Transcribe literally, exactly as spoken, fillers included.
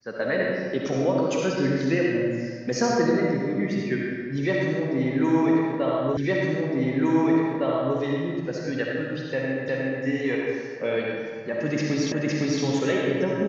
ça t'amène. Et pour moi, quand tu passes de l'hiver, où... mais ça, un phénomène qui est connu, c'est que l'hiver, tout le monde est low et tout un l'hiver, tout le monde est low et tout un mauvais mood parce qu'il y a peu de vitamine, vitamine D, euh, il y a peu d'exposition, peu d'exposition au soleil. Et d'un coup,